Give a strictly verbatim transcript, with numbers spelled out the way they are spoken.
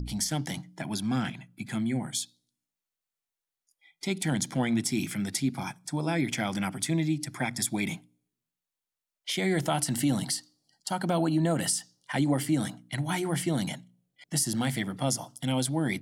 making something that was mine become yours. Take turns pouring the tea from the teapot to allow your child an opportunity to practice waiting. Share your thoughts and feelings. Talk about what you notice, how you are feeling, and why you are feeling it. This is my favorite puzzle, and I was worried